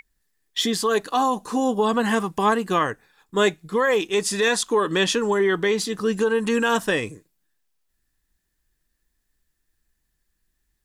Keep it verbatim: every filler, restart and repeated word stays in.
She's like, oh, cool. Well, I'm going to have a bodyguard. I'm like, great. It's an escort mission where you're basically going to do nothing.